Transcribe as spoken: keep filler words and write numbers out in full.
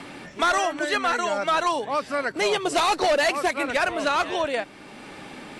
मारो मुझे, मारो मारो। नहीं ये मजाक हो रहा है, एक सेकंड यार, मजाक हो रहा है।